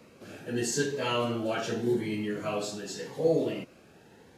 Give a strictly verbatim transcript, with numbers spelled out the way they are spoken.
and they sit down and watch a movie in your house and they say, holy,